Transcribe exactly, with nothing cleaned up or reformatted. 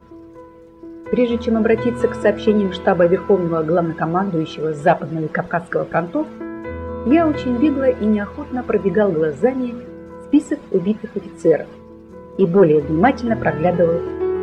Прежде чем обратиться к сообщениям штаба Верховного Главнокомандующего Западного и Кавказского фронтов, я очень бегло и неохотно пробегал глазами список убитых офицеров и более внимательно проглядывал